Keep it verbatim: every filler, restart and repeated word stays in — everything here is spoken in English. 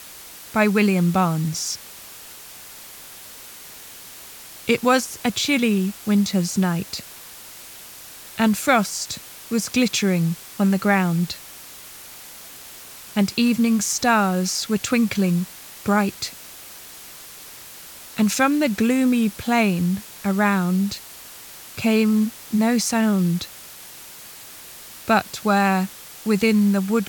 by William Barnes. It was a chilly winter's night, and frost was glittering on the ground, and evening stars were twinkling bright, and from the gloomy plain around came no sound, but where, within the wood